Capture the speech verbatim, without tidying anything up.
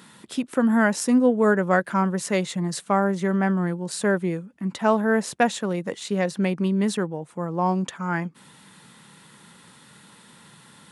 Keep from her a single word of our conversation as far as your memory will serve you, and tell her especially that she has made me miserable for a long time.